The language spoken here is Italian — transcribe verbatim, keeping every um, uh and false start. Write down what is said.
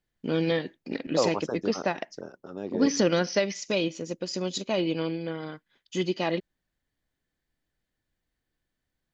Non lo Oh, sai ma che poi senti, ma questa cioè, non è che... questo è uno safe space, se possiamo cercare di non eh, giudicare